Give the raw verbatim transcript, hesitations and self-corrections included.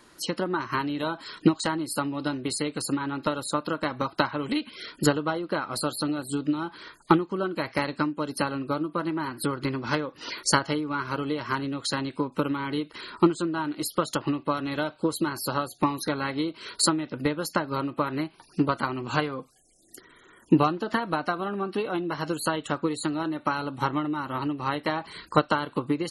क्षेत्रमा हानि र नोक्सानी सम्बोधन विषयक समानान्तर सत्रका वक्ताहरूले जलवायुका असरसँग जुझ्न अनुकूलनका कार्यक्रम परिचालन गर्नुपर्नेमा जोड़ दिनुभयो। साथै उहाँहरूले हानि नोक्सानीको प्रमाणित अनुसन्धान स्पष्ट हुनुपर्ने र कोषमा सहज पहुँचका लागि समेत व्यवस्था गर्नुपर्ने बताउनुभयो। वन तथा वातावरण मन्त्री ऐन बहादुर साई ठकुरीसँग नेपाल भ्रमणमा रहनुभएका कतारको विदेश